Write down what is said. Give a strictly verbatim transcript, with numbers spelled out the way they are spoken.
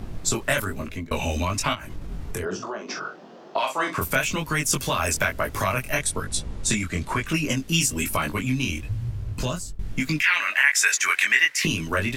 so everyone can go home on time. There's Grainger, offering professional-grade supplies backed by product experts, so you can quickly and easily find what you need. Plus, you can count on access to a committed team ready to